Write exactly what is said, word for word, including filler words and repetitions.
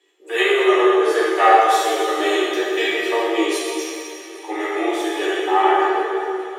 Vengono rappresentati solitamente temi faunistici, come muse di animali,